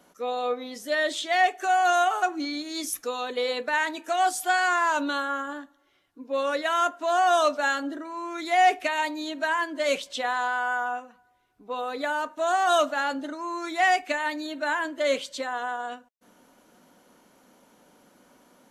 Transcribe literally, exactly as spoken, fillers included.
Kowize się kowisko, lebańko sama, bo ja powędruję, kani będę chciał. Bo ja powędruję, kani będę chciał.